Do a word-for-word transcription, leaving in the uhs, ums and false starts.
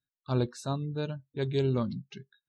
Aleksander Jagiellończyk.